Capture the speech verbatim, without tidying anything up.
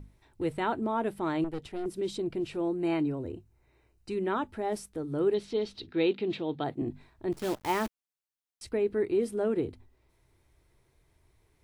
without modifying the transmission control manually. Do not press the Load Assist grade control button until after the scraper is loaded.